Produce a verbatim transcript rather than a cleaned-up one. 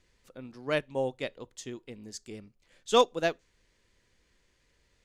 and Redmore get up to in this game. So, without